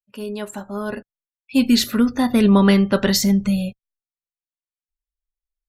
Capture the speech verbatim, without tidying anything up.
pequeño favor y disfruta del momento presente.